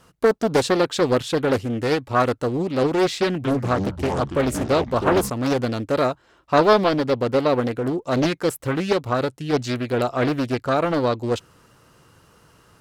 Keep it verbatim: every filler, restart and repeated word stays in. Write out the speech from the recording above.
ಇಪ್ಪತ್ತು ದಶಲಕ್ಷ ವರ್ಷಗಳ ಹಿಂದೆ ಭಾರತವು ಲೌರೇಷಿಯನ್ ಭೂಭಾಗಕ್ಕೆ ಅಪ್ಪಳಿಸಿದ ಬಹಳ ಸಮಯದ ನಂತರ ಹವಾಮಾನದ ಬದಲಾವಣೆಗಳು ಅನೇಕ ಸ್ಥಳೀಯ ಭಾರತೀಯ ಜೀವಿಗಳ ಅಳಿವಿಗೆ ಕಾರಣವಾಗುವ